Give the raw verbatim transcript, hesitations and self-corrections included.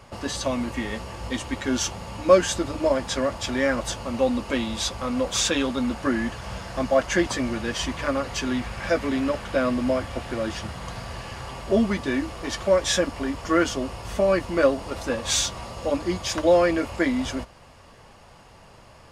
this time of year is because most of the mites are actually out and on the bees and not sealed in the brood, and by treating with this you can actually heavily knock down the mite population. All we do is quite simply drizzle five mil of this on each line of bees.